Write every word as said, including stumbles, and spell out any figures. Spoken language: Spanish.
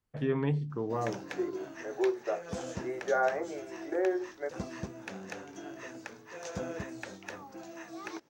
Aquí en México, wow. Sí, me gusta. Y ya en inglés me